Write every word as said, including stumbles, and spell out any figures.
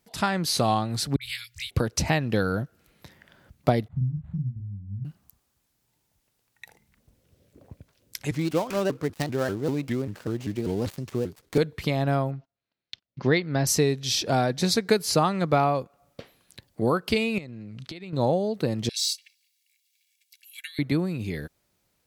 Time songs, we have The Pretender by... If you don't know The Pretender, I really do encourage you to listen to it. Good piano, great message, uh, just a good song about working and getting old and just what are we doing here?